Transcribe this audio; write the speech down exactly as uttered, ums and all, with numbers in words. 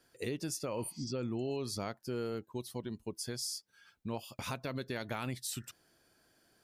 Ältester aus Iserlohn sagte kurz vor dem Prozess noch, hat damit ja gar nichts zu tun.